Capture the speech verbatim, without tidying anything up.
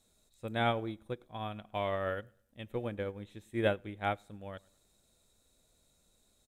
So now we click on our info window. We should see that we have some more